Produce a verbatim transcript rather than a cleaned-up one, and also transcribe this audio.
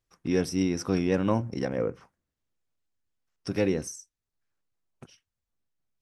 y ver si escogí bien o no y ya me vuelvo. ¿Tú qué harías?